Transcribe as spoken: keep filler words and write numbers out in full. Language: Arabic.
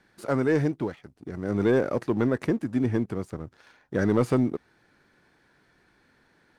بس انا ليا هنت واحد، يعني انا ليا اطلب منك هنت، اديني هنت مثلا. يعني مثلا